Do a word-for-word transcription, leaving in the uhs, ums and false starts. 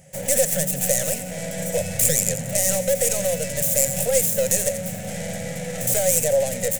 You got friends and family. Well, I'm sure you do. And I'll bet they don't all live in the same place, though, do they? Sorry you got a long distance.